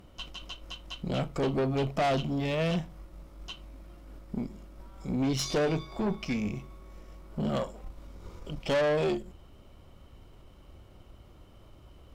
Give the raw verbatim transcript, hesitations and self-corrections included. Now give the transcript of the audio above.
Na kogo wypadnie? mister Cookie. No, to